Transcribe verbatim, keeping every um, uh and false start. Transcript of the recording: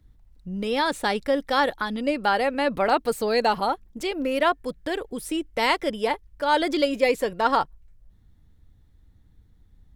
नेहा cycle घर आह्नने बारै में बड़ा पसोए दा हा जे मेरा पुत्तर उस्सी तैऽ करियै कालज लेई जाई सकदा हा।